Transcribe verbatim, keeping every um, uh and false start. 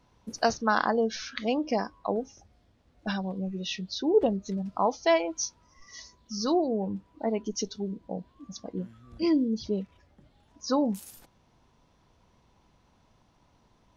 Jetzt erstmal alle Schränke auf. Machen wir immer wieder schön zu, damit sie dann auffällt. So, weiter geht's hier drüben. Oh, das war ihr. Nicht weh. So.